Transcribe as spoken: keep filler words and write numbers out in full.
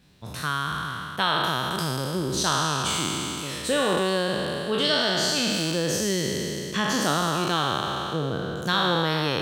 他到上去。所以我觉得，我觉得很幸福的是，他至少遇到我们，然后我们也